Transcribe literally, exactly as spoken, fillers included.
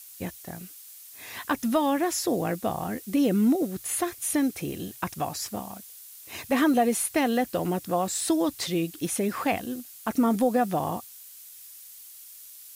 Att vara sårbar, det är motsatsen till att vara svag. Det handlar istället om att vara så trygg i sig själv att man vågar vara